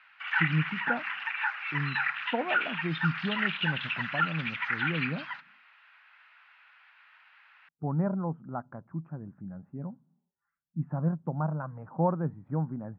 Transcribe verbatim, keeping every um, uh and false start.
significa en todas las decisiones que nos acompañan en nuestro día a día, ponernos la cachucha del financiero y saber tomar la mejor decisión financiera